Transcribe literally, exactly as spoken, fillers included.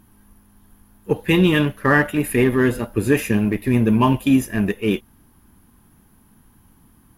Opinion currently favors a position between the monkeys and the apes.